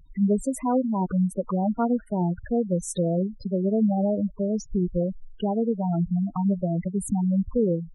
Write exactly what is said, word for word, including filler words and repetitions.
And this is how it happens that Grandfather Frog told this story to the little meadow and forest people gathered around him on the bank of the Smiling Pool.